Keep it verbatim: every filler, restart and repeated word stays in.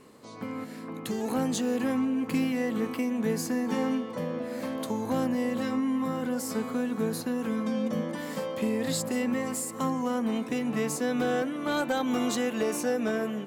Туған жерім киелі кең бесігім, туған елім ырысы көл көсірім. Періште емес Алланың пендесімін, адамның жерлесімін.